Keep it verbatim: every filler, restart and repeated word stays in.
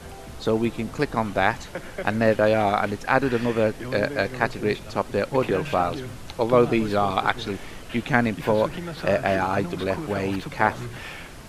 So we can click on that, and there they are, and it's added another uh, uh, category at the top there, audio files. Although these are actually, you can import uh, A I, W F, Wave, C A F,